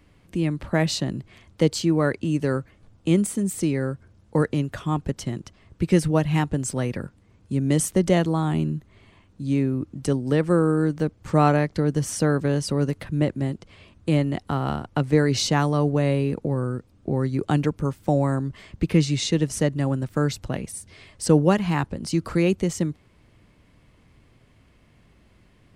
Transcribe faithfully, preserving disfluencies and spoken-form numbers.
the impression that you are either insincere or incompetent, because what happens later? You miss the deadline, you deliver the product or the service or the commitment in uh, a very shallow way, or or you underperform because you should have said no in the first place. So what happens? You create this impression